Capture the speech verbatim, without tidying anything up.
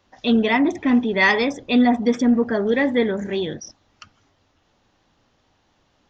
en grandes cantidades en las desembocaduras de los ríos.